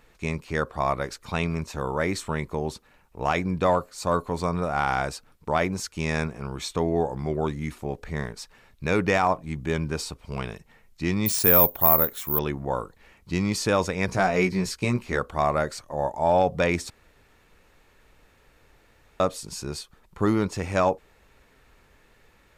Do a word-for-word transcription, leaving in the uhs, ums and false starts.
skincare products claiming to erase wrinkles, lighten dark circles under the eyes, brighten skin, and restore a more youthful appearance. No doubt you've been disappointed. Genucel products really work. Genucel's anti-aging skincare products are all based on substances proven to help